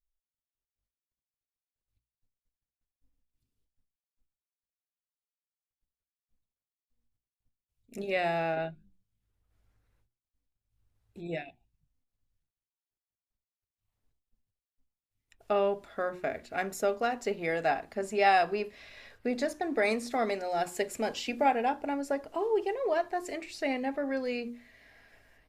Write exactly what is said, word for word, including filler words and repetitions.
Yeah. Yeah. Oh, perfect. I'm so glad to hear that. Because yeah, we've we've just been brainstorming the last six months. She brought it up and I was like, "Oh, you know what? That's interesting. I never really